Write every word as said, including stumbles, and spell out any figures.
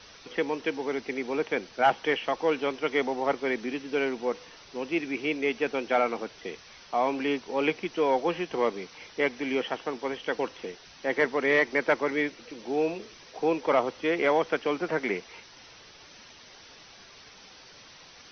মন্তব্য করে তিনি বলেছেন, রাষ্ট্রের সকল যন্ত্রকে ব্যবহার করে বিরোধী দলের উপর নজিরবিহীন নির্যাতন চালানো হচ্ছে। আওয়ামী লীগ অলিখিত অঘোষিতভাবে একদলীয় শাসন প্রতিষ্ঠা করছে। একের পর এক নেতাকর্মীর গুম খুন করা হচ্ছে। এই অবস্থা চলতে থাকলে